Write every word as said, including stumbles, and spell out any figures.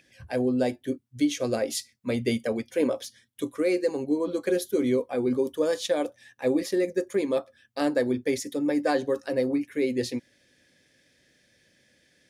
I would like to visualize my data with tree maps. To create them on Google Looker Studio, I will go to a chart, I will select the tree map, and I will paste it on my dashboard, and I will create this.